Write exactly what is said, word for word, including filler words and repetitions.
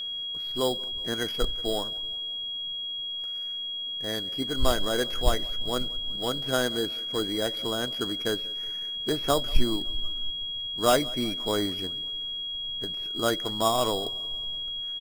slope-intercept form. And keep in mind, write it twice. One, one time is for the actual answer, because this helps you write the equation. It's like a model